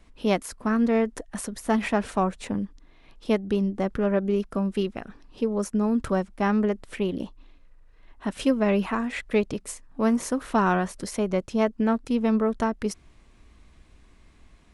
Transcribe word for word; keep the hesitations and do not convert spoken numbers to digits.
He had squandered a substantial fortune. He had been deplorably convivial. He was known to have gambled freely. A few very harsh critics went so far as to say that he had not even brought up his